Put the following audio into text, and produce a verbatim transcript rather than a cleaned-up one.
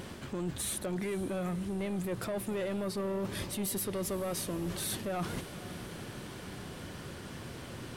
Und dann geben, äh, nehmen wir, kaufen wir immer so Süßes oder sowas und ja.